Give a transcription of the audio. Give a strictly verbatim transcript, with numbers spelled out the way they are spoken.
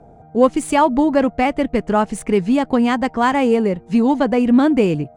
O oficial búlgaro Peter Petrov escrevia à cunhada Clara Eller, viúva da irmã dele.